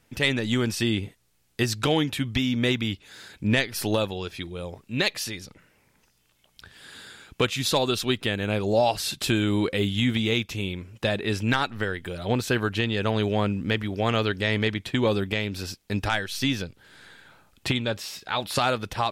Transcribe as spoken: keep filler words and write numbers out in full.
maintain that U N C is going to be maybe next level, if you will, next season. But you saw this weekend in a loss to a U V A team that is not very good. I want to say Virginia had only won maybe one other game, maybe two other games this entire season. A team that's outside of the top